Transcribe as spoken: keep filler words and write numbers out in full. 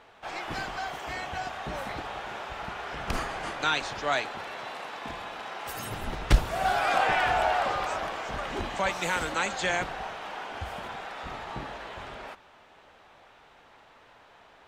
Nice strike. Fighting behind a nice jab.